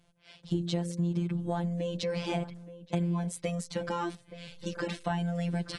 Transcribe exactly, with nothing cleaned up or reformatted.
He just needed one major hit, and once things took off, he could finally retire.